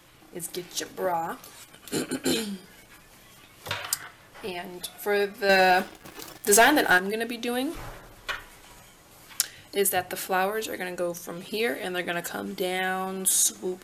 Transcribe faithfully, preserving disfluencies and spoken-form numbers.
is get your bra. And for the design that I'm going to be doing is that the flowers are going to go from here and they're going to come down, swoop